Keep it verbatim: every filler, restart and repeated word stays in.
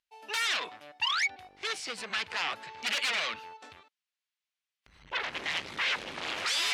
No! This isn't my dog. You get your own.